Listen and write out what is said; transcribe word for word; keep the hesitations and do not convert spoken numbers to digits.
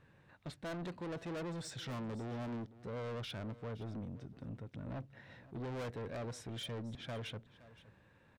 Aztán gyakorlatilag az összes rangadó, amit vasárnap volt, az mind döntetlen lett. Ugye volt először is egy Sárosabb